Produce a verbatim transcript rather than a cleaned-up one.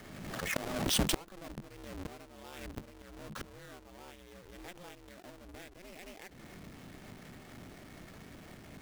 So talk about putting your blood on the line and putting your whole career on the line. You're, you're headlining your own event. Any, any